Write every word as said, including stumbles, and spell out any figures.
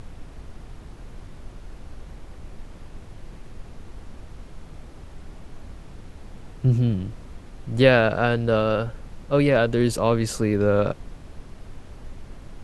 Mhm. Yeah, and, uh oh, yeah, there's obviously the